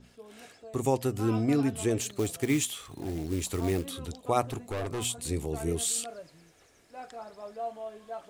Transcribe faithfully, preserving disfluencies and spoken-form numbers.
Por volta de mil e duzentos depois de Cristo, o instrumento de quatro cordas desenvolveu-se.